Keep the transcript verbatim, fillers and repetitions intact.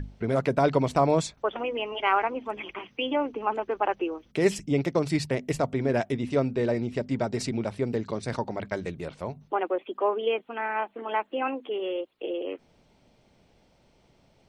Primero, ¿qué tal? ¿Cómo estamos? Pues muy bien, mira, ahora mismo en el castillo ultimando preparativos. ¿Qué es y en qué consiste esta primera edición de la iniciativa de simulación del Consejo Comarcal del Bierzo? Bueno, pues SICOBI es una simulación que... Eh,